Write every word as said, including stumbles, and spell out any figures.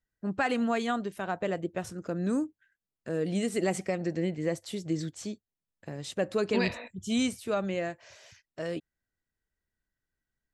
n'ont pas les moyens de faire appel à des personnes comme nous, euh, l'idée, c'est, là, c'est quand même de donner des astuces, des outils. Euh, je ne sais pas toi quel ouais. outil tu utilises, tu vois, mais... Euh, euh,